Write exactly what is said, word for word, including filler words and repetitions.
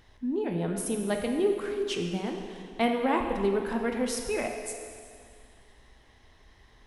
Miriam seemed like a new creature then, and rapidly recovered her spirits.